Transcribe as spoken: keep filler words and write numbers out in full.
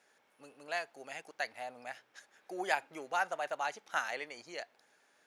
มึงมึงแรกกูไม่ให้กูแต่งแทนมึงไหมกูอยากอยู่บ้านสบายๆชิบหายเลยเนี่ยไอ้เหี้ย